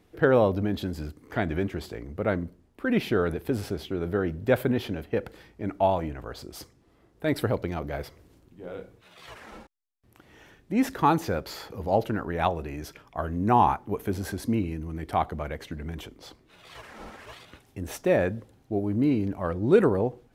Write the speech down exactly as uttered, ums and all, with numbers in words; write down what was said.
Parallel dimensions is kind of interesting, but I'm pretty sure that physicists are the very definition of hip in all universes. Thanks for helping out, guys. You got it. These concepts of alternate realities are not what physicists mean when they talk about extra dimensions. Instead, what we mean are literal